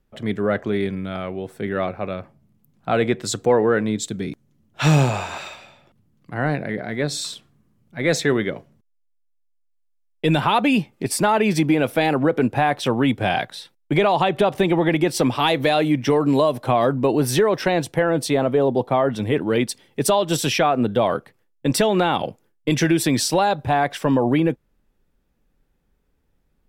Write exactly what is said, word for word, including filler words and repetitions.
to me directly, and uh, we'll figure out how to how to get the support where it needs to be. All right, I, I guess I guess here we go. In the hobby, it's not easy being a fan of ripping packs or repacks. We get all hyped up thinking we're going to get some high-value Jordan Love card, but with zero transparency on available cards and hit rates, it's all just a shot in the dark. Until now, introducing slab packs from Arena.